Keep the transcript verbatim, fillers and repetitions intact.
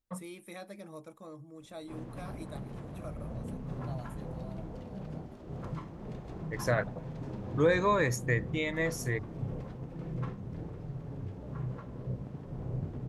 Sí, fíjate que nosotros comemos mucha yuca y también mucho arroz. Esa es nuestra base de toda la comida. Exacto. Luego, este, tienes, eh,